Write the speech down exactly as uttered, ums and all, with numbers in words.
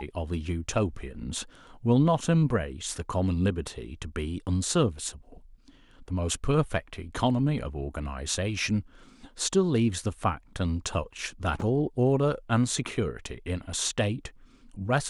of the utopians will not embrace the common liberty to be unserviceable. The most perfect economy of organisation still leaves the fact untouched that all order and security in a state rests